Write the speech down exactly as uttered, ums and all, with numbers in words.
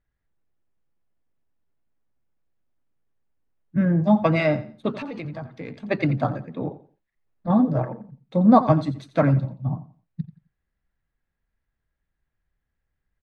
うん、なんかね、そう、食べてみたくて食べてみたんだけど、なんだろう、どんな感じって言ったらいいんだろうな。